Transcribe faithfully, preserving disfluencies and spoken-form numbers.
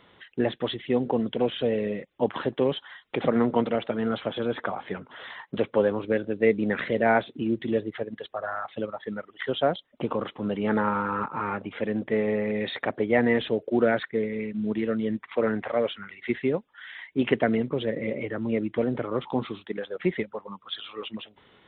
la exposición con otros eh, objetos que fueron encontrados también en las fases de excavación. Entonces podemos ver desde vinajeras y útiles diferentes para celebraciones religiosas que corresponderían a, a diferentes capellanes o curas que murieron y fueron enterrados en el edificio, y que también pues eh, era muy habitual enterrarlos con sus útiles de oficio. Pues bueno, pues esos los hemos encontrado